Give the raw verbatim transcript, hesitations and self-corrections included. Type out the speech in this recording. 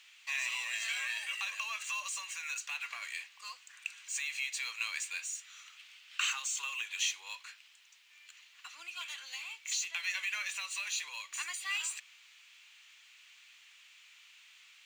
Yeah, yeah, yeah. I, oh, I've thought of something that's bad about you. Go. See if you two have noticed this. How slowly does she walk? I've only got little legs. She, have, you, have you noticed how slow she walks? I'm a size